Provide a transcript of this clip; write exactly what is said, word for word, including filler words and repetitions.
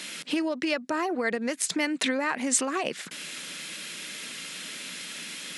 He will be a byword amidst men throughout his life.